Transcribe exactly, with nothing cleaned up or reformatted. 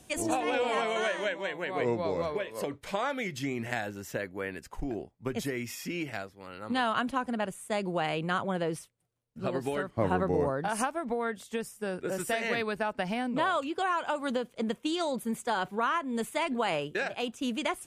It's oh, wait, wait, wait, wait, wait, wait, wait, wait, wait, wait. So Tommy Jean has a Segway and it's cool, but it's, J C has one. And I'm no, like, I'm talking about a Segway, not one of those hoverboard. Surf, hoverboards. A hoverboard's just the, the, the Segway same. Without the handle. No, you go out over the in the fields and stuff, riding the Segway, yeah. the A T V. That's